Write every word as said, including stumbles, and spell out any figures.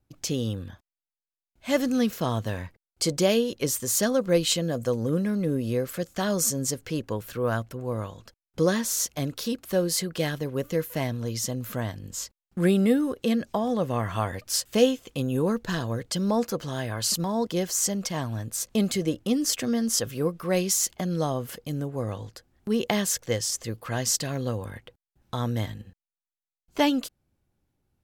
Team. Heavenly Father, today is the celebration of the Lunar New Year for thousands of people throughout the world. Bless and keep those who gather with their families and friends. Renew in all of our hearts faith in your power to multiply our small gifts and talents into the instruments of your grace and love in the world. We ask this through Christ our Lord. Amen. Thank you.